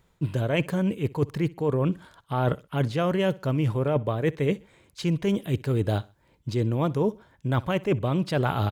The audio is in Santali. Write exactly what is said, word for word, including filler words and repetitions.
ᱫᱟᱨᱟᱭᱠᱟᱱ ᱮᱠᱚᱛᱨᱤᱠᱚᱨᱚᱱ ᱟᱨ ᱟᱨᱡᱟᱣ ᱨᱮᱭᱟᱜ ᱠᱟᱹᱢᱤ ᱦᱚᱨᱟ ᱵᱟᱨᱮᱛᱮ ᱪᱤᱱᱛᱟᱹᱧ ᱟᱹᱭᱠᱟᱹᱣ ᱮᱫᱟ ᱡᱮ ᱱᱚᱶᱟ ᱫᱚ ᱱᱟᱯᱟᱭ ᱛᱮ ᱵᱟᱝ ᱪᱟᱞᱟᱜᱼᱟ ᱾